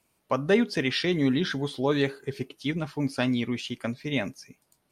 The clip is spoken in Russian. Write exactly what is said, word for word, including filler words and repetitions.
поддаются решению лишь в условиях эффективно функционирующей Конференции.